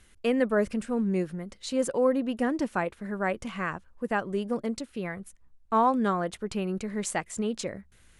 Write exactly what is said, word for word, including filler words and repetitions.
In the birth control movement, she has already begun to fight for her right to have, without legal interference, all knowledge pertaining to her sex nature.